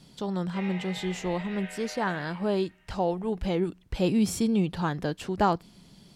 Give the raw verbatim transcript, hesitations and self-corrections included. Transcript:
中呢，他们就是说他们接下来会投入培育培育新女团的出道